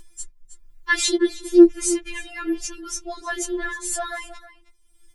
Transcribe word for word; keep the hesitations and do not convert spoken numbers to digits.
I should think the superiority was always on our side.